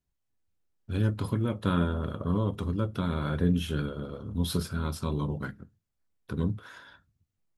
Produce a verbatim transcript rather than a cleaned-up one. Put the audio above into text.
هي بتاخد لها بتاع اه بتاخد لها بتاع رينج آه، نص ساعة، ساعة إلا ربع كده. تمام.